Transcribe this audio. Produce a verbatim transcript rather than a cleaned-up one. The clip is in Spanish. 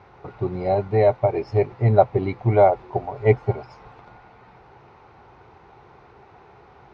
oportunidad de aparecer en la película como extras.